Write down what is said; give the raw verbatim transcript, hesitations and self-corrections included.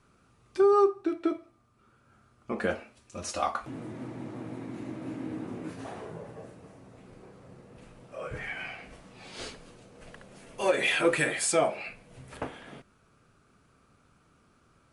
Doop, doop, doop. Okay, let's talk. Oy. Oy. Okay, so